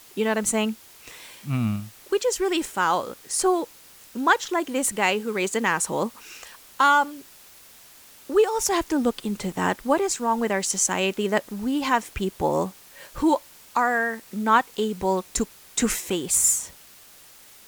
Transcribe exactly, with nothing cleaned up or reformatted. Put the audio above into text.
You know what I'm saying? Mm. Which is really foul. So, much like this guy who raised an asshole, um, we also have to look into that. What is wrong with our society that we have people who are not able to to face